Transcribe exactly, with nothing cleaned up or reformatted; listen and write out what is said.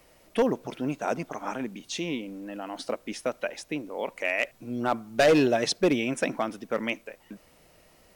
l'opportunità di provare le bici nella nostra pista test indoor, che è una bella esperienza in quanto ti permette